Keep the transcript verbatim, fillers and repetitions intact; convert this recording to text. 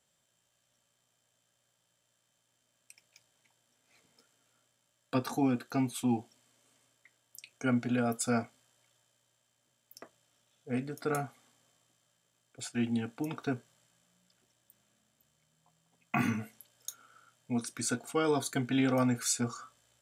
Подходит к концу компиляция эдитора. Последние пункты. Вот список файлов скомпилированных всех.